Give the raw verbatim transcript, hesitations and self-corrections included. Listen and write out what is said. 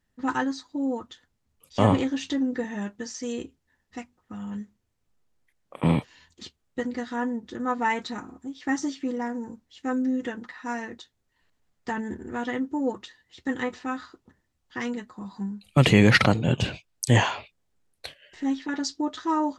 war alles rot. Ich habe Ah, ihre Stimmen gehört, bis sie weg waren. ah, Ich bin gerannt, immer weiter. Ich weiß nicht wie lang. Ich war müde und kalt. Dann war da ein Boot. Ich bin einfach reingekrochen. und hier gestrandet. Ja, Vielleicht war das Boot traurig.